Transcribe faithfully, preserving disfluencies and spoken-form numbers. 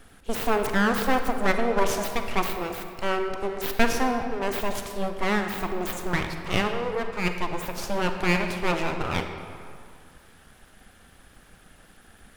He sends all sorts of loving wishes for Christmas, and in a special message to you girls, said Missus March, patting her pocket as if she had got a treasure there.